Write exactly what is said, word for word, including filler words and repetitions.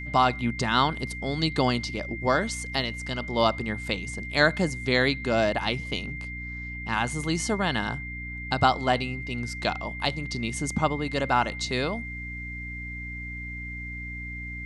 bog you down. It's only going to get worse, and it's going to blow up in your face. And Erika's very good, I think, as is Lisa Rinna, about letting things go. I think Denise is probably good about it too.